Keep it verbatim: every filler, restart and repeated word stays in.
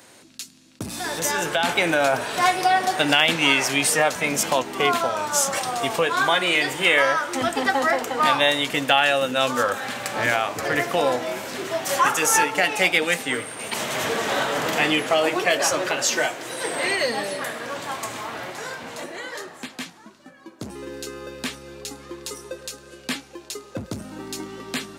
This is back in the, the nineties, we used to have things called payphones. You put money in here, and then you can dial a number. Yeah, pretty cool. It just, you can't take it with you. And you'd probably catch some kind of strep.